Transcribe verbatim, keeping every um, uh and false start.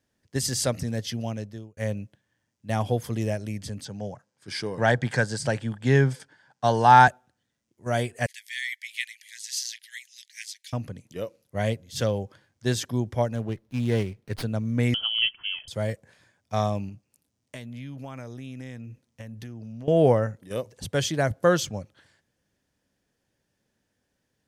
this is something that you want to do. And now hopefully that leads into more. For sure. Right? Because it's like you give a lot, right, at the very beginning, because this is a great look as a company. Yep. Right? So this group partnered with E A. It's an amazing, right? Um, and you want to lean in and do more, yep. especially that first one.